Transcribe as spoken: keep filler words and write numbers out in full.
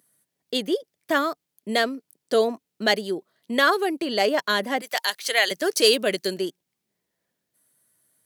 ఇది థ, నం, థోమ్ మరియు నా వంటి లయ ఆధారిత అక్షరాలతో చేయబడుతుంది.